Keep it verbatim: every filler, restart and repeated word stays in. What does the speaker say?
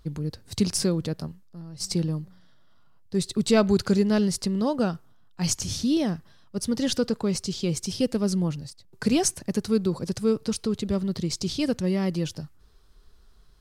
и будет. В Тельце у тебя там э, стелиум. То есть у тебя будет кардинальности много, а стихия... Вот смотри, что такое стихия. Стихия — это возможность. Крест — это твой дух, это твое, то, что у тебя внутри. Стихия — это твоя одежда.